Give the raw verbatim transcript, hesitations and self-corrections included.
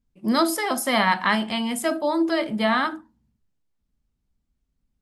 No sé, o sea, a- en ese punto ya